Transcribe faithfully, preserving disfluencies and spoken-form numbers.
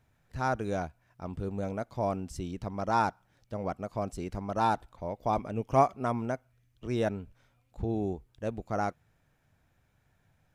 ท่าเรืออำเภอเมืองนครศรีธรรมราชจังหวัดนครศรีธรรมราชขอความอนุเคราะห์นำนักเรียนครูและบุคลากร